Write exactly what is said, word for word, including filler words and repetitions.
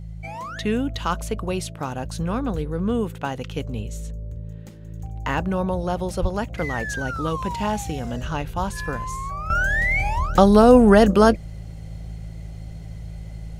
Two toxic waste products normally removed by the kidneys. Abnormal levels of electrolytes like low potassium and high phosphorus. A low red blood